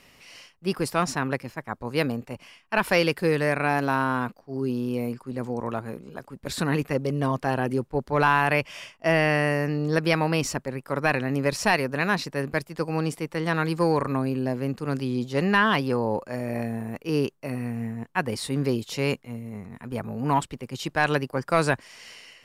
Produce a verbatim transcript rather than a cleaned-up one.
di questo ensemble che fa capo ovviamente a Raffaele Köhler, la cui, il cui lavoro, la, la cui personalità è ben nota a Radio Popolare. Eh, l'abbiamo messa per ricordare l'anniversario della nascita del Partito Comunista Italiano a Livorno il ventuno di gennaio eh, e eh, adesso invece eh, abbiamo un ospite che ci parla di qualcosa